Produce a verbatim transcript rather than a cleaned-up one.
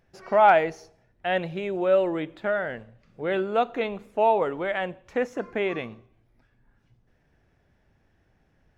Christ, and he will return. We're looking forward. We're anticipating.